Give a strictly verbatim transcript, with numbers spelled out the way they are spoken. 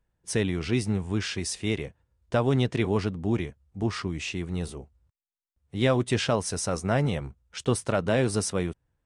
целью жизнь в высшей сфере, того не тревожит бури, бушующие внизу. Я утешался сознанием, что страдаю за свою